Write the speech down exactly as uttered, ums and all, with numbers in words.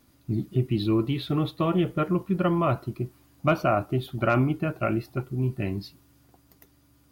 Gli episodi sono storie per lo più drammatiche, basate su drammi teatrali statunitensi.